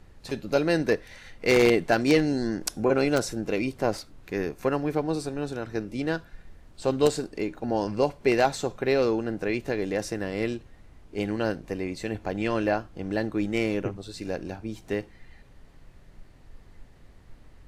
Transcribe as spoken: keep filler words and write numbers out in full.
Sí, totalmente. Eh, también, bueno, hay unas entrevistas que fueron muy famosas, al menos en Argentina. Son dos, eh, como dos pedazos, creo, de una entrevista que le hacen a él en una televisión española, en blanco y negro. No sé si la- las viste.